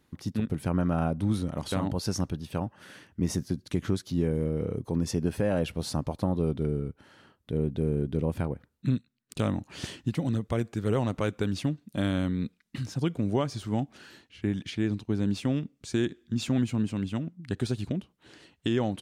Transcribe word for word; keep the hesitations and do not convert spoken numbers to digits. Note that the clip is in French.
petite, mmh. on peut le faire même à douze. Alors sur un process un peu différent, mais c'est quelque chose qui euh, qu'on essaie de faire et je pense que c'est important de de de de, de le refaire, ouais. Mmh, carrément. Et tu vois, on a parlé de tes valeurs, on a parlé de ta mission. Euh, c'est un truc qu'on voit assez souvent chez chez les entreprises à mission, c'est mission, mission, mission, mission. Il y a que ça qui compte. Et en,